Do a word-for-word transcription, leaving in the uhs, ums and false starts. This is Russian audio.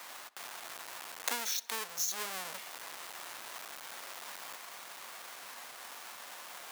Ты что делаешь?